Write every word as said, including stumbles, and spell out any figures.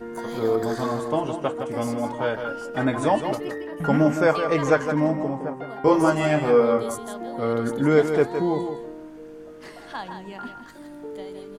Euh, dans un instant, j'espère que tu vas nous montrer un exemple. Comment faire exactement, comment faire de bonne manière euh, euh, l'E F T pour